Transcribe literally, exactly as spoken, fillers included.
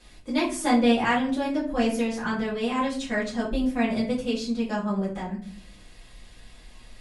The next Sunday, Adam joined the Poyzers on their way out of church, hoping for an invitation to go home with them.